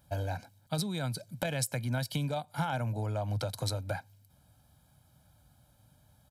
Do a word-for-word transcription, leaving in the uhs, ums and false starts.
ellen. Az újonc Peresztegi Nagy Kinga három góllal mutatkozott be.